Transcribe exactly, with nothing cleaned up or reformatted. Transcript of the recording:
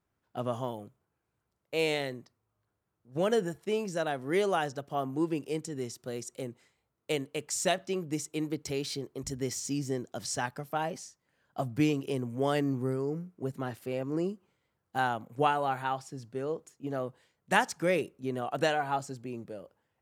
of a home. And one of the things that I've realized upon moving into this place and and accepting this invitation into this season of sacrifice, of being in one room with my family um, while our house is built, you know, that's great, you know, that our house is being built.